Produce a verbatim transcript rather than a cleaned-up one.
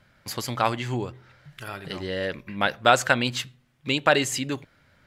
se fosse um carro de rua. Ah, legal. Ele é basicamente bem parecido